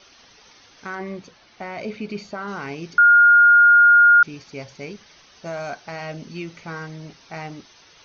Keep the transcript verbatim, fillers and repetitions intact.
And uh, if you decide G C S E, so um, you can um,